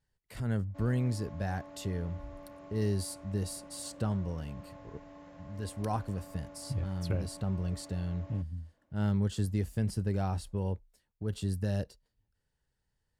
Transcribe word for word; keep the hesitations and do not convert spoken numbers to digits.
kind of brings it back to is this stumbling, this rock of offense, yeah, um, right. the stumbling stone, mm-hmm. um, which is the offense of the gospel, which is that